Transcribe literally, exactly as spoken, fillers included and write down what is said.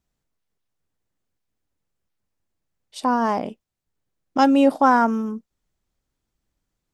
ใช่มันมีความ